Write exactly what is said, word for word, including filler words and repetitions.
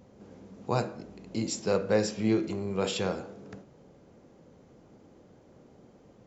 what is the best view in Russia